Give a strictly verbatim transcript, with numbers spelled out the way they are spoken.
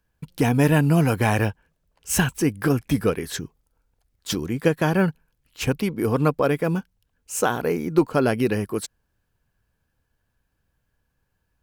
Camera नलगाएर साँच्चै गल्ती गरेछु। चोरीका कारण क्षति बेहोर्न परेकामा साह्रै दुःख लागिरहेको छ।